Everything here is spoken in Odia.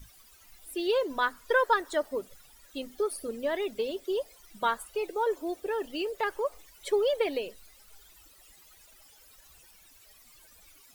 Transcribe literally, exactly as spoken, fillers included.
ସିଏ ମାତ୍ର ପାଞ୍ଚ ଫୁଟ, କିନ୍ତୁ ଶୂନ୍ୟରେ ଡେଇଁକି ବାସ୍କେଟବଲ ହୁପ୍ର ରିମ୍‌ଟାକୁ ଛୁଇଁ ଦେଲେ।